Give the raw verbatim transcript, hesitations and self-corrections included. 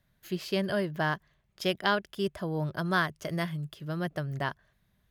efficient ꯑꯣꯏꯕ check ꯑꯥꯎꯠꯀꯤ ꯊꯧꯑꯣꯡ ꯑꯃ ꯆꯠꯅꯍꯟꯈꯤꯕ ꯃꯇꯝꯗ